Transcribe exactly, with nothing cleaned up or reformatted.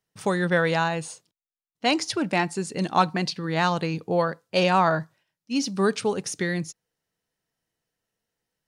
before your very eyes. Thanks to advances in augmented reality, or A R, these virtual experiences